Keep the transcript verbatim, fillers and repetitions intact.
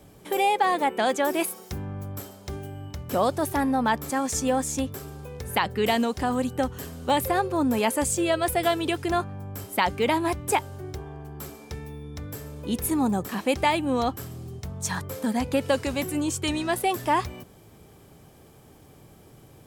フレーバーが登場です。京都産の抹茶を使用し、桜の香りと和三盆の優しい甘さが魅力の桜抹茶。いつものカフェタイムをちょっとだけ特別にしてみませんか？